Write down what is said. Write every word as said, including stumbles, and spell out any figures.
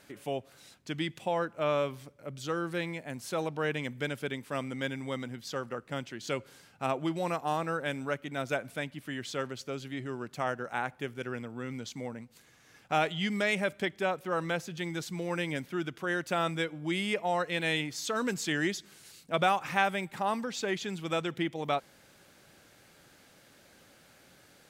Grateful to be part of observing and celebrating and benefiting from the men and women who've served our country. So uh, we want to honor and recognize that and thank you for your service, those of you who are retired or active that are in the room this morning. Uh, you may have picked up through our messaging this morning and through the prayer time that we are in a sermon series about having conversations with other people about